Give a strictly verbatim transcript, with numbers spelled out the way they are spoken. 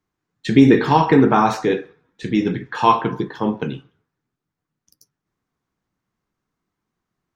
To be the cock in the basket, to be the cock of the company.